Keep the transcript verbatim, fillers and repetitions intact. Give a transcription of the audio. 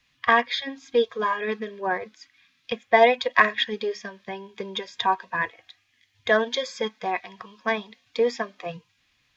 Actions speak louder than words. It's better to actually do something than just talk about it. Don't just sit there and complain. Do something.